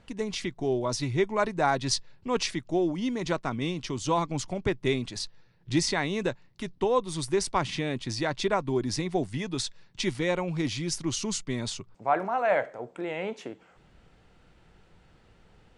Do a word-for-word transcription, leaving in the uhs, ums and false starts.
que identificou as irregularidades, notificou imediatamente os órgãos competentes. Disse ainda que todos os despachantes e atiradores envolvidos tiveram um registro suspenso. Vale um alerta, o cliente